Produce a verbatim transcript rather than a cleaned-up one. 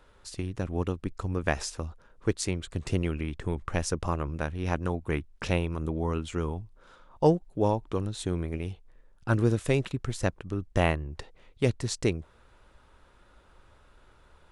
See, that would have become a vestal, which seems continually to impress upon him that he had no great claim on the world's rule. Oak walked unassumingly, and with a faintly perceptible bend, yet distinct,